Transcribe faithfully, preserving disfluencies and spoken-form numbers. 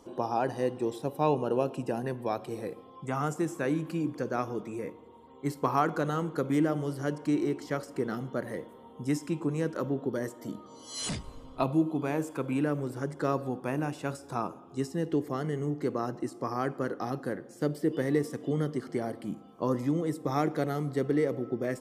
पहाड़ है जो सफ़ा व मरवा की जानिब वाक़ है, जहाँ से सई की इब्तदा होती है। इस पहाड़ का नाम कबीला मुज़हज के एक शख्स के नाम पर है, जिसकी कुनियत अबू कुबैस थी। अबू कुबैस कबीला मुज़हज का वो पहला शख्स था जिसने तूफ़ान नूह के बाद इस पहाड़ पर आकर सबसे पहले सकूनत इख्तियार की और यूं इस पहाड़ का नाम जबल अबू कुबैस